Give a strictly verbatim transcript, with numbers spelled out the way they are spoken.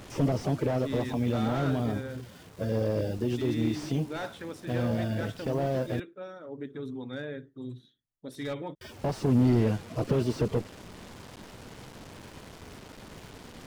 fundação criada pela família Neumann é, desde dois mil e cinco. O gacha, você geralmente é, gasta muito ela, dinheiro para obter os bonecos, conseguir alguma coisa. Posso unir atores do setor